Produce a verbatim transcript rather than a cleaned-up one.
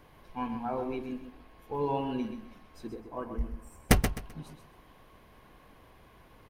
on while waving forlornly to the audience.